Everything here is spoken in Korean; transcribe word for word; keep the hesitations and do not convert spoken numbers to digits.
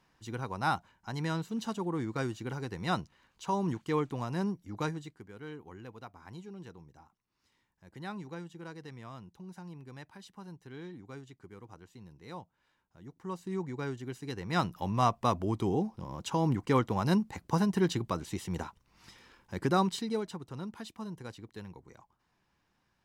휴직을 하거나 아니면 순차적으로 육아휴직을 하게 되면 처음 육 개월 동안은 육아휴직 급여를 원래보다 많이 주는 제도입니다. 그냥 육아휴직을 하게 되면 통상임금의 팔십 퍼센트를 육아휴직 급여로 받을 수 있는데요. 육 플러스 육 육아휴직을 쓰게 되면 엄마 아빠 모두 처음 육 개월 동안은 백 퍼센트를 지급받을 수 있습니다. 그 다음 칠 개월 차부터는 팔십 퍼센트가 지급되는 거고요.